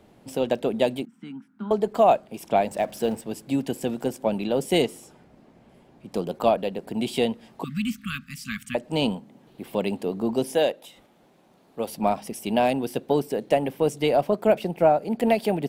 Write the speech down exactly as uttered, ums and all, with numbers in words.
Counsel Datuk Jagjit Singh told the court his client's absence was due to cervical spondylosis. He told the court that the condition could be described as life-threatening, referring to a Google search. Rosmah, sixty-nine, was supposed to attend the first day of her corruption trial in connection with the